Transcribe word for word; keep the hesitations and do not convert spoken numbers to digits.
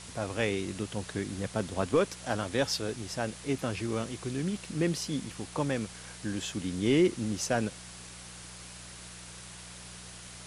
Pas vrai, d'autant qu'il n'y a pas de droit de vote. À l'inverse, Nissan est un géant économique, même si, il faut quand même le souligner, Nissan